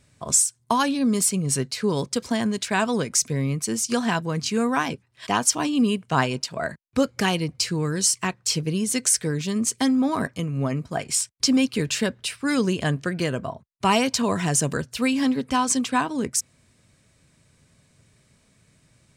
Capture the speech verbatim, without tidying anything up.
All you're missing is a tool to plan the travel experiences you'll have once you arrive. That's why you need Viator. Book guided tours, activities, excursions, and more in one place to make your trip truly unforgettable. Viator has over three hundred thousand travel experiences.